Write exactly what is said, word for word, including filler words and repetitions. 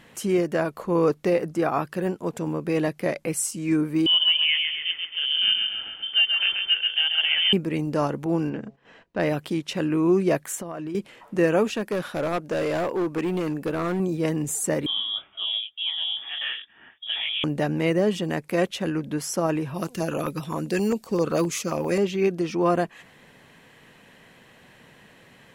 تيدا كو تأدي عكرن أوتوموبيلك اس يو في بریندار بون. بیاکی چلو یک سالی در روشک خراب دایا و برین انگران ین سری دمیده جنکه چلو دو سالی هات راگهاندن که روشاوه جیر دجواره